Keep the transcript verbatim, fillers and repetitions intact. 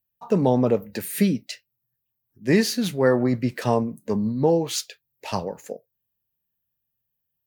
the moment of defeat, this is where we become the most powerful.